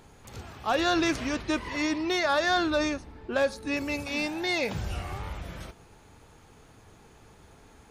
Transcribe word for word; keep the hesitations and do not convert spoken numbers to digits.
Ayo live YouTube ini, ayo live live streaming ini.